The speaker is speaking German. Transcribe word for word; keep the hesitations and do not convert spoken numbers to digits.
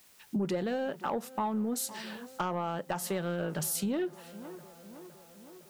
Modelle aufbauen muss. Aber das wäre das Ziel.